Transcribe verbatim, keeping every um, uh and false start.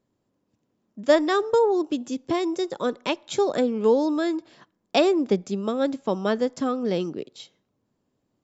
the number will be dependent on actual enrolment and the demand for mother tongue language